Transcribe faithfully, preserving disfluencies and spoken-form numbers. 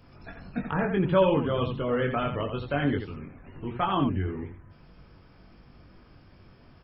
I have been told your story by Brother Stangerson, who found you